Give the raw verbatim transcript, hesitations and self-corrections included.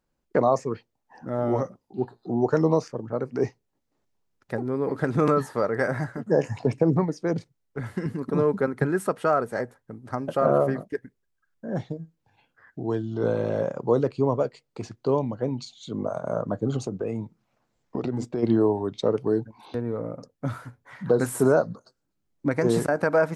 كان عصبي و... اه و... وكان لونه اصفر مش عارف ليه. كان لونه كان لونه اصفر كان كان لونه مصفر. كان كان كان لسه بشعر ساعتها، كان عنده شعر خفيف اه. كده. وال بقول لك يومها بقى كسبتهم، ما كانش ما, ما كانوش مصدقين، والريمستيريو ومش عارف ايه. ايوه. بس بس لا. ما كانش إيه. ساعتها بقى في